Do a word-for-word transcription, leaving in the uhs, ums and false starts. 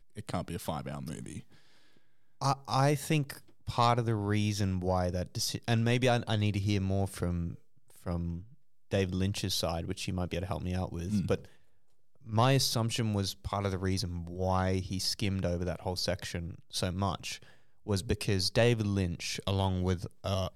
it can't be a five-hour movie. I I think part of the reason why that deci- and maybe I, I need to hear more from from David Lynch's side, which he might be able to help me out with. Mm. But my assumption was part of the reason why he skimmed over that whole section so much was because David Lynch, along with uh,